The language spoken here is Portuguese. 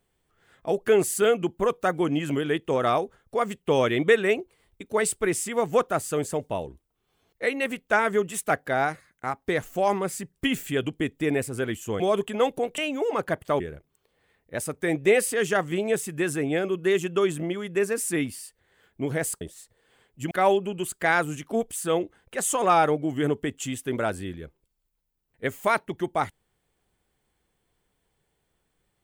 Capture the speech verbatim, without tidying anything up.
alcançando protagonismo eleitoral com a vitória em Belém e com a expressiva votação em São Paulo. É inevitável destacar a performance pífia do P T nessas eleições, de modo que não conquistou nenhuma capital. Essa tendência já vinha se desenhando desde dois mil e dezesseis, no rescaldo de um caldo dos casos de corrupção que assolaram o governo petista em Brasília. É fato que o partido